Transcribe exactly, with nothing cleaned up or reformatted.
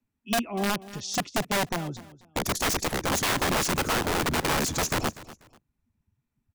E R to sixty-four thousand.